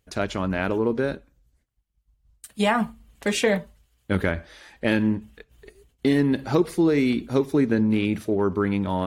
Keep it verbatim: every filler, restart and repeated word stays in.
touch on that a little bit? Yeah, for sure. Okay. And in hopefully, hopefully the need for bringing on